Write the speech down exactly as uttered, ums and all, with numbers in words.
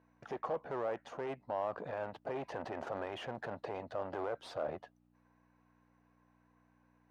The copyright, trademark, and patent information contained on the website